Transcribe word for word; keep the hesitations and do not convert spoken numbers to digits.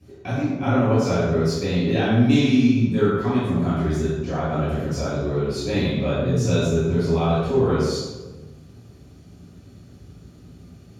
I think I don't know what side of the road Spain yeah, I mean, maybe they're coming from countries that drive on a different side of the road as Spain, but it says that there's a lot of tourists